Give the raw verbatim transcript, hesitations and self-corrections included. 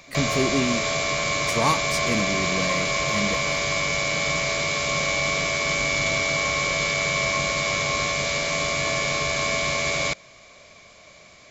completely dropped in a weird way. And